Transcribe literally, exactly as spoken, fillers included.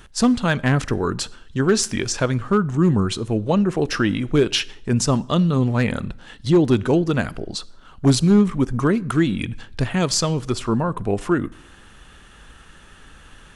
Sometime afterwards, Eurystheus, having heard rumors of a wonderful tree which, in some unknown land, yielded golden apples, was moved with great greed to have some of this remarkable fruit.